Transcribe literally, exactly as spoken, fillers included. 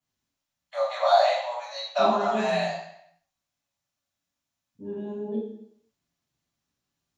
क्योंकि भाई मूवी देखता हूँ ना मैं। हम्म,